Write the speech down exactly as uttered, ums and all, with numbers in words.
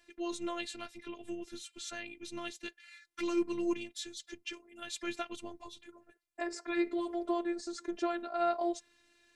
it was nice, and I think a lot of authors were saying it was nice that global audiences could join. I suppose that was one positive of it. Yes, great global audiences could join. Uh, also.